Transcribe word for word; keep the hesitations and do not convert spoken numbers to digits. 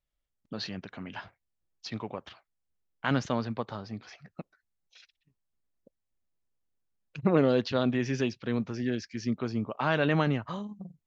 Lo siento, Camila. Cinco cuatro. Ah, no, estamos empatados cinco cinco. Bueno, de hecho, van dieciséis preguntas y yo es que cinco cinco. Ah, era Alemania. ¡Ah!